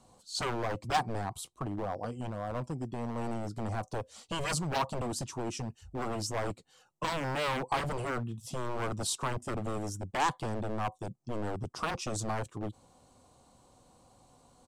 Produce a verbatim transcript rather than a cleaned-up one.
So, like, that maps pretty well. I, you know, I don't think that Dan Laney is going to have to... He doesn't walk into a situation where he's like, oh, no, I've inherited a team where the strength of it is the back end and not the, you know, the trenches, and I have to... Re-